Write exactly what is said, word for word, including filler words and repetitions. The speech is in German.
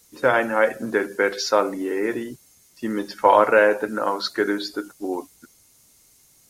Einheiten der Bersaglieri, die mit Fahrrädern ausgerüstet wurden.